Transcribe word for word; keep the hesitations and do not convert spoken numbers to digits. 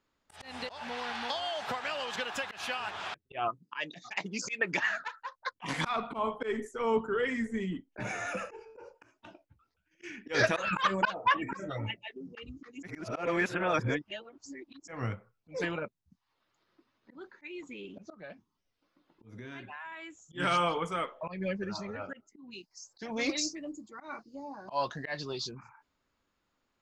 Send it more and more. Oh, Carmelo is going to take a shot. Yeah, I, have you seen the guy? I got pumping so crazy. Yo, tell him to say what up. I've been waiting for these people. Camera. Say what up. I look crazy. That's okay. What's good? Hi, guys. Yo, what's up? How long have you been waiting for these things? Like two weeks. Two weeks? I'm waiting for them to drop, yeah. Oh, congratulations.